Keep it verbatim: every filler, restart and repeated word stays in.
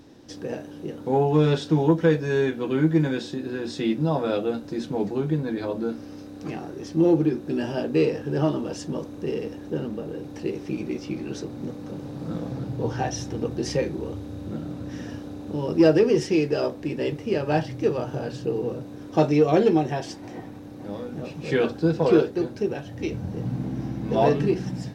Ja. Hvor store pleide brukene ved siden av være, de småbrukene de hadde? Ja, de småbrukene her, det, det har nog vært smått. Det, det er bare tre, fire kyr og sånt noe. Ja. Og hest og noe sau. Ja. Og ja, det vil si det at i den tida verket var her, så hadde jo alle mann hest. Ja, kjørte for verket? Kjørte opp til verket, ja. Det, det var drift.